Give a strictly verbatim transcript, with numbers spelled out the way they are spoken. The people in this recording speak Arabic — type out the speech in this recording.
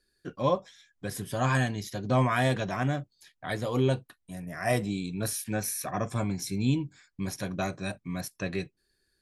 اه. بس بصراحه يعني استجدعوا معايا جدعنه. عايز اقول لك يعني عادي، ناس ناس اعرفها من سنين ما استجدعت ما استجدت